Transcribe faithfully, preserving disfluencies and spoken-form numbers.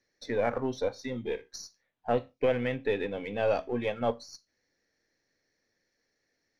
ciudad rusa Simbirsk, actualmente denominada Uliánovsk.